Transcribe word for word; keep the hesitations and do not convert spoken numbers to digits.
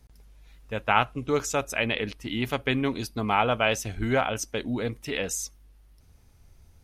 Der Datendurchsatz einer L T E-Verbindung ist normalerweise höher als bei U M T S.